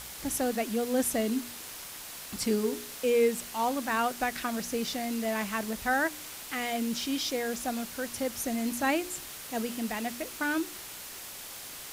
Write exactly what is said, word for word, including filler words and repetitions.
episode that you'll listen to is all about that conversation that I had with her, and she shares some of her tips and insights that we can benefit from.